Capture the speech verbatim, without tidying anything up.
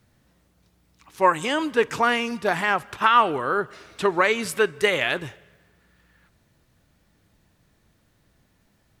For him to claim to have power to raise the dead